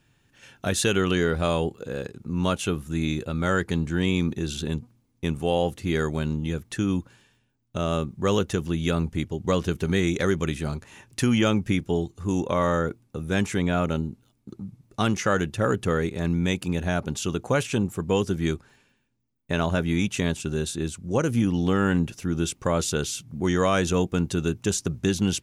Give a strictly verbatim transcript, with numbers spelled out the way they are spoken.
I said earlier how uh, much of the American dream is in, involved here when you have two uh, relatively young people, relative to me, everybody's young, two young people who are venturing out on uncharted territory and making it happen. So the question for both of you, and I'll have you each answer this, is what have you learned through this process? Were your eyes open to the just the business